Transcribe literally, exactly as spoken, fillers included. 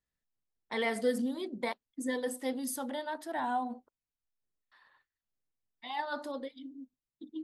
Aliás, dois mil e dez ela esteve em Sobrenatural. Ela atuou desde